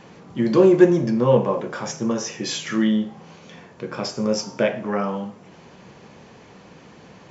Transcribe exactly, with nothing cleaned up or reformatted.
You don't even need to know about the customer's history, the customer's background.